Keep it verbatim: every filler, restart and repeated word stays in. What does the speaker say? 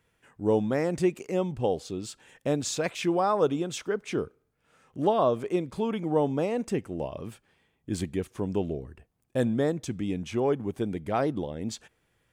romantic impulses, and sexuality in Scripture. Love, including romantic love, is a gift from the Lord and meant to be enjoyed within the guidelines